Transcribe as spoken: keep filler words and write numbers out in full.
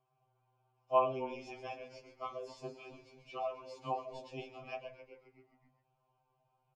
Following these events, other siblings join the Storm's team of men.